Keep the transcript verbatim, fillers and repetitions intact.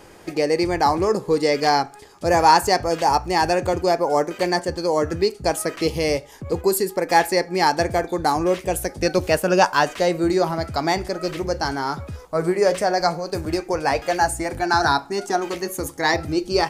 Gallery में download हो जाएगा। और अब वहाँ से आप अपने आधार कार्ड को यहाँ पे ऑर्डर करना चाहते हो तो ऑर्डर भी कर सकते हैं। तो कुछ इस प्रकार से अपने आधार कार्ड को डाउनलोड कर सकते हैं। तो कैसा लगा आज का ये वीडियो हमें कमेंट करके जरूर बताना, और वीडियो अच्छा लगा हो तो वीडियो को लाइक करना, शेयर करना, और आपने चैनल को सब्सक्राइब नहीं किया